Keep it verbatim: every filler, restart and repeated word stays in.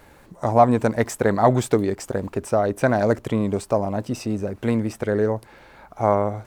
A hlavne ten extrém, augustový extrém, keď sa aj cena elektriny dostala na tisíc, aj plyn vystrelil. A